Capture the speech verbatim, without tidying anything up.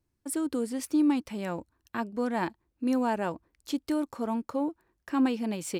जिबाजौ द'जिस्नि मायथाइयाव, आकबरआ मेवाड़आव चित्तौड़ खरंखौ खामायहोनायसै।